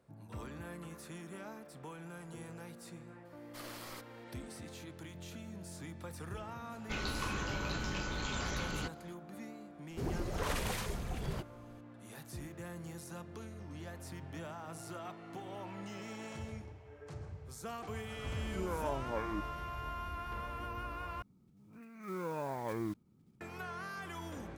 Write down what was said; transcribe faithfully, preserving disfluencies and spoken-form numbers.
Больно не терять, больно не найти. Тысячи причин сыпать раны. От любви меня прости. Я тебя не забыл, я тебя запомни. Забыл.